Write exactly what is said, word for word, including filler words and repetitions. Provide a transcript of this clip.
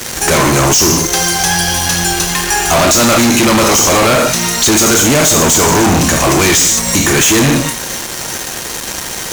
Carolina del Sud. Avançant a vint quilòmetres per hora, sense desviar-se del seu rumb cap a l'oest i creixent,